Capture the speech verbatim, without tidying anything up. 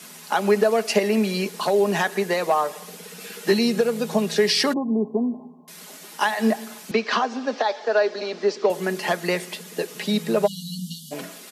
And when they were telling me how unhappy they were, the leader of the country should have listened. And because of the fact that I believe this government have left the people of